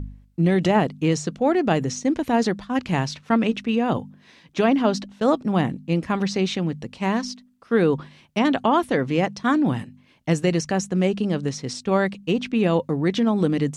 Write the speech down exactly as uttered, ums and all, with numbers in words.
Nerdette is supported by the Sympathizer podcast from H B O. Join host Philip Nguyen in conversation with the cast, crew, and author Viet Thanh Nguyen as they discuss the making of this historic H B O original limited